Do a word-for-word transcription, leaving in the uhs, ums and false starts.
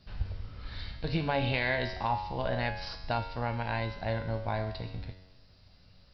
Okay, my hair is awful and I have stuff around my eyes. I don't know why we're taking pictures.